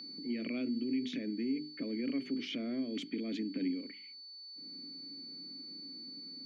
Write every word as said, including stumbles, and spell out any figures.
i arran d'un incendi calgué reforçar els pilars interiors.